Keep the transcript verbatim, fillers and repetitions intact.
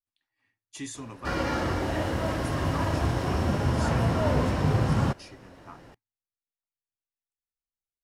Ci sono occidentali.